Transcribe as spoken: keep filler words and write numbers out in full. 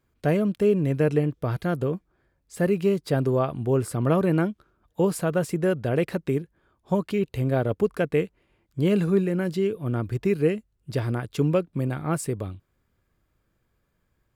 ᱛᱟᱭᱚᱢᱛᱮ ᱱᱮᱫᱟᱨᱞᱮᱱᱰ ᱯᱟᱦᱴᱟ ᱫᱚ ᱥᱟᱹᱨᱤᱜᱮ ᱪᱟᱸᱫᱳᱣᱟᱜ ᱵᱚᱞ ᱥᱟᱢᱲᱟᱣ ᱨᱮᱱᱟᱜ ᱚᱥᱟᱫᱟᱥᱤᱫᱟᱹ ᱫᱟᱲᱮ ᱠᱷᱟᱹᱛᱤᱨ ᱦᱚᱠᱤ ᱴᱷᱮᱸᱜᱟ ᱨᱟᱹᱯᱩᱫ ᱠᱟᱛᱮ ᱧᱮᱞ ᱦᱩᱭ ᱞᱮᱱᱟ ᱡᱮ ᱚᱱᱟ ᱵᱷᱤᱛᱤᱨ ᱨᱮ ᱡᱟᱦᱟᱱᱟᱜ ᱪᱩᱢᱵᱚᱠ ᱢᱮᱱᱟᱜᱼᱟ ᱥᱮ ᱵᱟᱝ ᱾